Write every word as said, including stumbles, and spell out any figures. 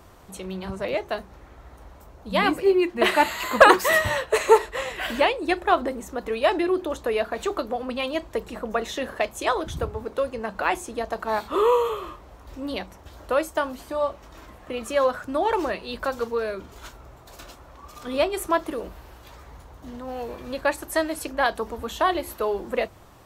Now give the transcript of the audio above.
меня за это. Я... Безлимитную карточку просто. Я, я правда не смотрю, я беру то, что я хочу, как бы у меня нет таких больших хотелок, чтобы в итоге на кассе я такая, нет, то есть там все в пределах нормы, и как бы я не смотрю, ну, мне кажется, цены всегда то повышались, то вряд ли.